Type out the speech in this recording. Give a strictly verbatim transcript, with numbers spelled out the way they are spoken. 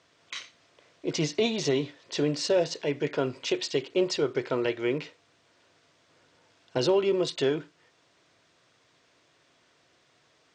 It is easy to insert a brick-on chipstick into a brick-on leg ring, as all you must do